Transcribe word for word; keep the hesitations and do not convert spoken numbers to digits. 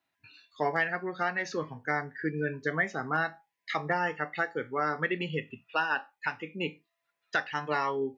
ขออภัยนะครับลูกค้าในส่วนของการคืนเงินจะไม่สามารถทำได้ครับถ้าเกิดว่าไม่ได้มีเหตุผิดพลาดทางเทคนิคจากทางเรา